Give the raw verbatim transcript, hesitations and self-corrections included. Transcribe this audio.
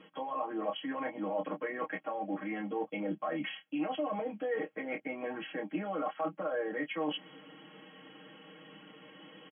todas las violaciones y los atropellos que están ocurriendo en el país. Y no solamente eh, en el sentido de la falta de derechos